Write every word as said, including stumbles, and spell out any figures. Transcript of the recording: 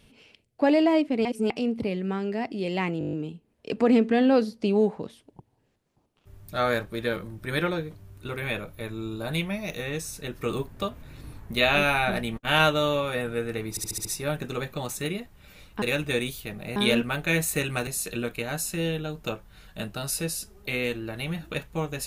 ¿Cuál es la diferencia entre el manga y el anime? Eh, Por ejemplo, en los dibujos. A ver, mira, primero lo, lo primero, el anime es el producto ya Ok. animado, eh, de televisión, que tú lo ves como serie, material de origen, eh, y Ah, el manga es el ma- es lo que hace el autor. Entonces, el anime es por decir